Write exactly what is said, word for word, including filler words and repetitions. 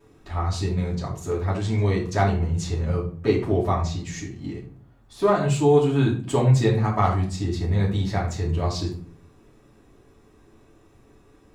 他饰演那个角色，他就是因为家里没钱而被迫放弃学业。虽然说就是中间他爸去借钱，那个地下钱主要是